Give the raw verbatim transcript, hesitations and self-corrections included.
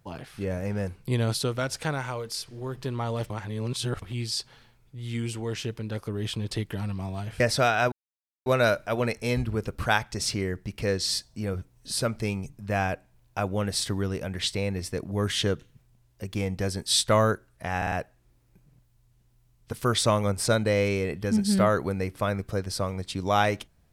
life. Yeah, amen. You know, so that's kind of how it's worked in my life. My Honeyland, sir, he's used worship and declaration to take ground in my life. Yeah, so I want to I want to end with a practice here, because, you know, something that I want us to really understand is that worship, again, doesn't start at the first song on Sunday, and it doesn't mm-hmm. start when they finally play the song that you like.